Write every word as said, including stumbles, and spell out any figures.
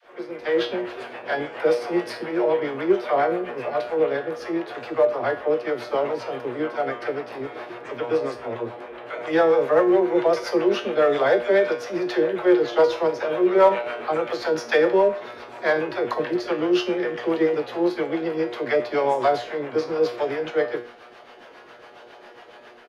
presentation, and this needs to be all be real-time without over latency to keep up the high quality of service and the real-time activity of the business model. We have a very robust solution, very lightweight, it's easy to integrate, it just runs everywhere, one hundred percent stable, and a complete solution including the tools you really need to get your live streaming business for the interactive